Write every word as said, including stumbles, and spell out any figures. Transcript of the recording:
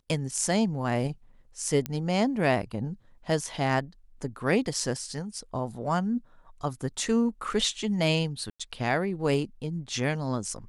In the same way, Sydney Mandragon has had the great assistance of one of the two Christian names which carry weight in journalism.